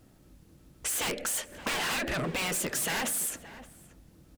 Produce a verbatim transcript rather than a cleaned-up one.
Six. I hope it'll be a success.